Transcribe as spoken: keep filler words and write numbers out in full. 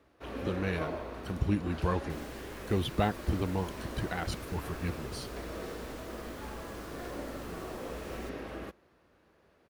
The man, completely broken, goes back to the monk to ask for forgiveness.